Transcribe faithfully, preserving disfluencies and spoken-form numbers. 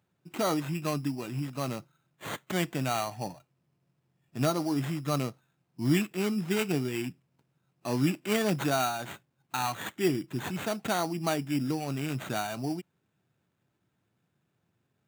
Because he's going to do what? He's going to strengthen our heart. In other words, he's going to reinvigorate or re-energize our spirit. Because, see, sometimes we might get low on the inside. And what we